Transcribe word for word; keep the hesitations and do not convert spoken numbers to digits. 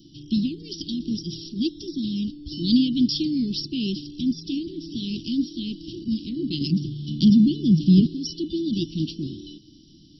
The Yaris offers a sleek design, plenty of interior space, and standard side and side curtain airbags, as well as vehicle stability control.